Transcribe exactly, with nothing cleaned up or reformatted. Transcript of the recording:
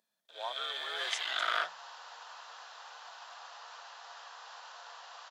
Water, where is it?